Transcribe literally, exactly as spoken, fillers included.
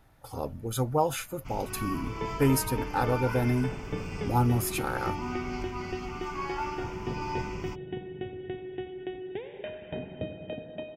Club was a Welsh football team based in Abergavenny, Monmouthshire.